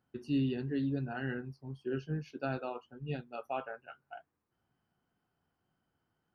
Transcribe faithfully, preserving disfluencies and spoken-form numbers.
轨迹沿着一个男人从学生时代到成年的发展展开。